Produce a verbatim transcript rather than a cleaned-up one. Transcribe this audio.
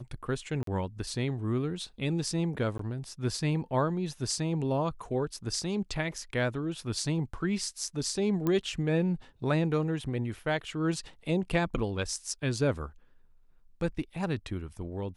the Christian world, the same rulers and the same governments, the same armies, the same law courts, the same tax gatherers, the same priests, the same rich men, landowners, manufacturers, and capitalists as ever. But the attitude of the world